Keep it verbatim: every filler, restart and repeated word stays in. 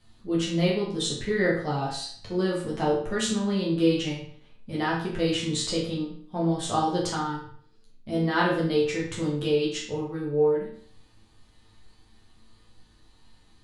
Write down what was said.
which enabled the superior class to live without personally engaging in occupations taking almost all the time and not of a nature to engage or reward.